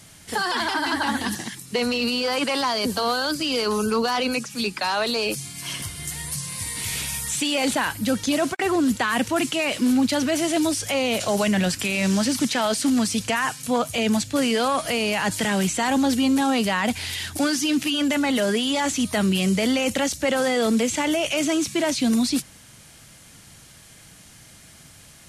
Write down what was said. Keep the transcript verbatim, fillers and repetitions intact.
de mi vida y de la de todos y de un lugar inexplicable. Sí, Elsa, yo quiero preguntar porque muchas veces hemos, eh, o bueno, los que hemos escuchado su música, po- hemos podido eh, atravesar o más bien navegar un sinfín de melodías y también de letras, pero ¿de dónde sale esa inspiración musical?